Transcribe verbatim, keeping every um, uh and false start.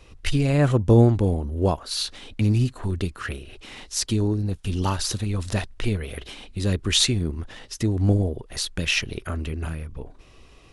Pierre Bourbon was, in an equal degree, skilled in the philosophy of that period, is, I presume, still more especially undeniable.